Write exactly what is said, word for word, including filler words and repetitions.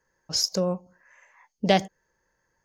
detto